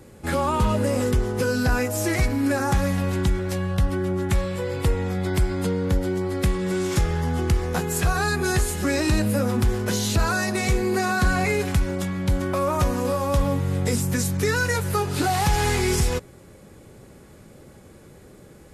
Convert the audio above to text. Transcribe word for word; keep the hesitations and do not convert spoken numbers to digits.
Calling, the lights ignite. A timeless rhythm, a shining night. Oh, it's this beautiful place.